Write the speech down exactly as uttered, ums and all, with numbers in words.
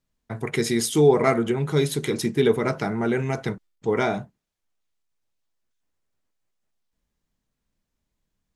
porque sí estuvo raro. Yo nunca he visto que al City le fuera tan mal en una temporada.